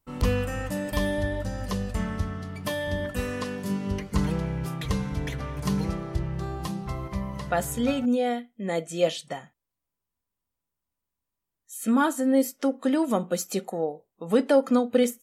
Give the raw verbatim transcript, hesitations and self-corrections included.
Последняя надежда. Смазанный стук клювом по стеклу вытолкнул пресс